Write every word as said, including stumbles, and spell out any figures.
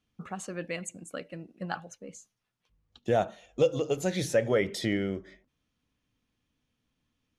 impressive advancements like in, in that whole space. Yeah, Let, let's actually segue to